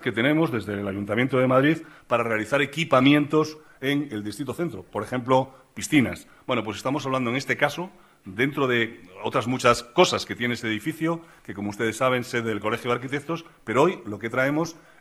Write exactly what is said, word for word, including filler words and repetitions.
que tenemos desde el Ayuntamiento de Madrid para realizar equipamientos en el Distrito Centro, por ejemplo, piscinas. Bueno, pues estamos hablando en este caso, dentro de otras muchas cosas que tiene este edificio, que como ustedes saben, sede del Colegio de Arquitectos, pero hoy lo que traemos